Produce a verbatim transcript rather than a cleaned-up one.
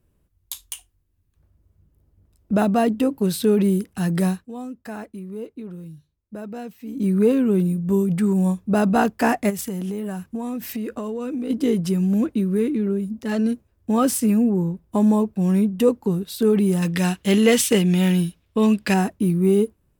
Bàbá jókòó sórí àga, wọ́n ń ka ìwé ìròyìn. Bàbá fi ìwé ìròyìn bo ojú wọn. Bàbá ká ẹsẹ̀ léra, wọ́n ń fi ọwọ́ méjèèjì mú ìwé ìròyìn dání, wọ́n sì ń wò ó. Ọmọkùnrin jókòó sórí àga ẹlẹ́sẹ̀ mẹ́rin, ó ń ka ìwé